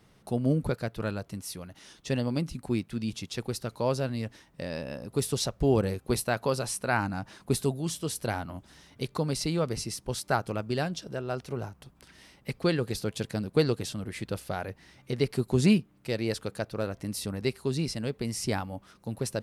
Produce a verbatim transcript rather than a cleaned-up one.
comunque a catturare l'attenzione. Cioè nel momento in cui tu dici c'è questa cosa, eh, questo sapore, questa cosa strana, questo gusto strano, è come se io avessi spostato la bilancia dall'altro lato. È quello che sto cercando, è quello che sono riuscito a fare, ed è che così che riesco a catturare l'attenzione, ed è così, se noi pensiamo con questa